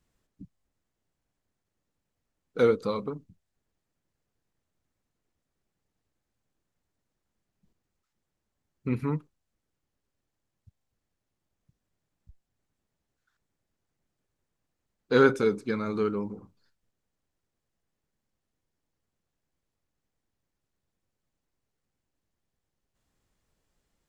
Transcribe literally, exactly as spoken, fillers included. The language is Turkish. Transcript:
Evet abi. Hı hı. Evet evet, genelde öyle oluyor.